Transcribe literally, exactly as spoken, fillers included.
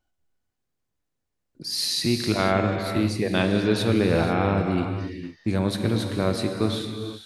Sí, claro, sí, Cien años de soledad y digamos que los clásicos.